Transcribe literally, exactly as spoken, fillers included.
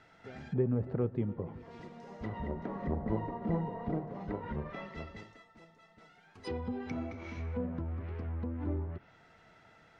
de nuestro tiempo.